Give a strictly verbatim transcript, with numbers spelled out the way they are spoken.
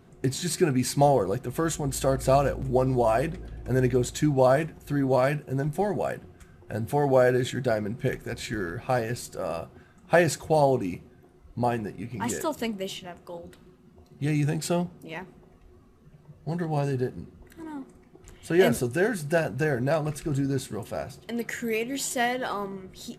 it's just going to be smaller. Like the first one starts out at one wide, and then it goes two wide, three wide, and then four wide. And four wide is your diamond pick. That's your highest uh, highest quality mine that you can I get. I still think they should have gold. Yeah, you think so? Yeah. Wonder why they didn't. I don't know. So yeah, and so there's that there. Now let's go do this real fast. And the creator said um he